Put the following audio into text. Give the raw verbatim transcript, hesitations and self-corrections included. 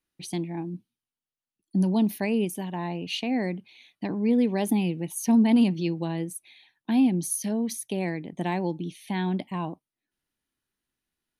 syndrome. And the one phrase that I shared that really resonated with so many of you was, I am so scared that I will be found out.